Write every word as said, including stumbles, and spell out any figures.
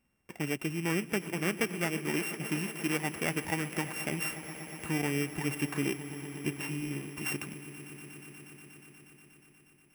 On a quasiment même pas, on a même pas dit l'arrêt de Boris, on sait juste qu'il est rentré à peu près en même temps que Sainz pour, euh, pour rester collé. Et puis, puis c'est tout.